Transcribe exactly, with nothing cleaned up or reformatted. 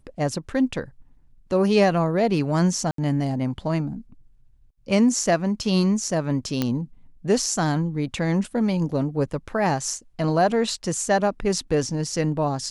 as a printer, though he had already one son in that employment. In seventeen seventeen, this son returned from England with a press and letters to set up his business in Boston.